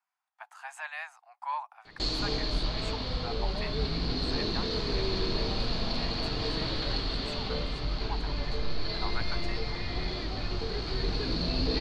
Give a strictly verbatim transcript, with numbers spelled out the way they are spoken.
pas très à l'aise encore avec tout ça, quelle solution on peut apporter. Vous savez bien qu'il y a des solutions un petit peu moins. Alors d'un côté,